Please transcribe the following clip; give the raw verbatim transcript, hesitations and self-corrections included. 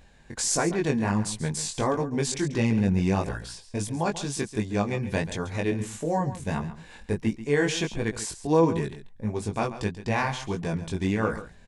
Excited announcements startled Mister Damon and the others, as much as if the young inventor had informed them that the airship had exploded and was about to dash with them to the Earth.